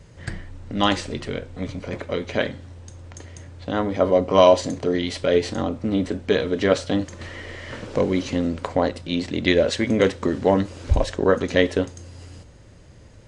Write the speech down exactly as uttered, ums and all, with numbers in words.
nicely to it, and we can click OK. So now we have our glass in three D space. Now it needs a bit of adjusting, but we can quite easily do that. So we can go to group one, particle replicator,